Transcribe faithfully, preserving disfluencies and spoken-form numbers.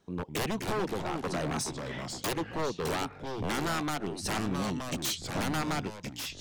の L コードがございます。L コードはななまるさんにいち、ななまる